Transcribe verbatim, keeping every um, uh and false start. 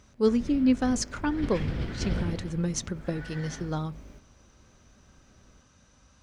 Will the universe crumble? She cried with the most provoking little laugh.